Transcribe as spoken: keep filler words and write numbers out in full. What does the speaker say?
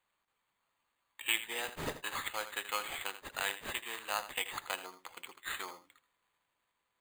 Keywerth ist heute Deutschlands einzige Latex-Ballon-Produktion.